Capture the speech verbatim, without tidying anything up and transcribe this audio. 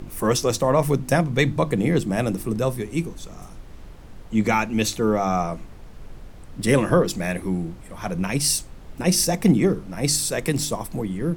First, let's start off with Tampa Bay Buccaneers, man, and the Philadelphia Eagles. Uh, you got Mister Uh, Jalen Hurts, man, who you know, had a nice, nice second year, nice second sophomore year.